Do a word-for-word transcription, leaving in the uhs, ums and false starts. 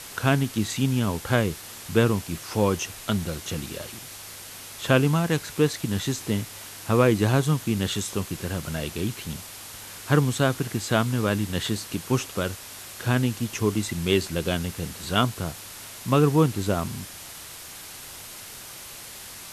کھانے کی سینیاں اٹھائے بیروں کی فوج اندر چلی آئی۔ شالیمار ایکسپریس کی نشستیں ہوائی جہازوں کی نشستوں کی طرح بنائی گئی تھیں۔ ہر مسافر کے سامنے والی نشست کی پشت پر کھانے کی چھوٹی سی میز لگانے کا انتظام تھا، مگر وہ انتظام